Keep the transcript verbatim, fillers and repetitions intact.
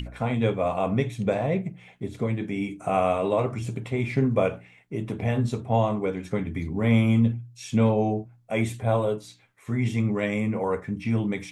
kind of a, a mixed bag. It's going to be uh, a lot of precipitation, but it depends upon whether it's going to be rain, snow, ice pellets, freezing rain, or a congealed mixture.